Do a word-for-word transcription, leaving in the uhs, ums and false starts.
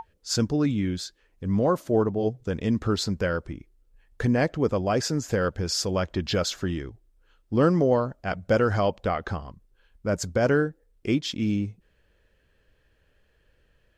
simple to use, and more affordable than in-person therapy. Connect with a licensed therapist selected just for you. Learn more at better help dot com. That's better, H E